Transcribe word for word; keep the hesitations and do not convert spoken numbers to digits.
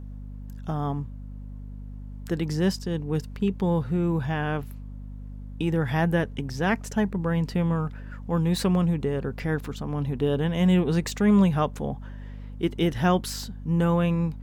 um, that existed with people who have either had that exact type of brain tumor or knew someone who did or cared for someone who did. And, and it was extremely helpful. It, it helps knowing